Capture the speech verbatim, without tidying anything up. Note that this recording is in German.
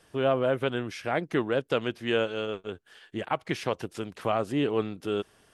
Früher haben wir einfach in einem Schrank gerappt, damit wir äh, ja, abgeschottet sind quasi und äh,